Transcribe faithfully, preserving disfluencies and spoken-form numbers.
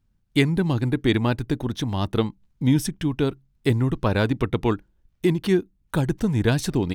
എന്റെ മകന്റെ പെരുമാറ്റത്തെക്കുറിച്ച് മാത്രം മ്യൂസിക് ട്യൂട്ടർ എന്നോട് പരാതിപ്പെട്ടപ്പോൾ എനിക്ക് കടുത്ത നിരാശ തോന്നി.